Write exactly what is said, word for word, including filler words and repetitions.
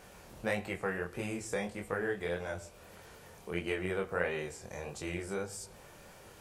Thank you for your peace. Thank you for your goodness. We give you the praise in Jesus'